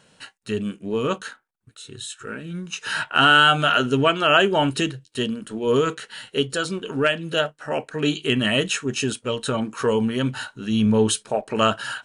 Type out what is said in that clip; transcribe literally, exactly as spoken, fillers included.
didn't work, which is strange. Um, the one that I wanted didn't work. It doesn't render properly in Edge, which is built on Chromium, the most popular